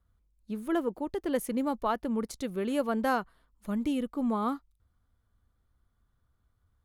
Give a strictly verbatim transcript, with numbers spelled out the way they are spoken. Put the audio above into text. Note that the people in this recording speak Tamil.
இவ்வளவு கூட்டத்துல சினிமா பாத்து முடிச்சுட்டு வெளிய வந்தா வண்டி இருக்குமா?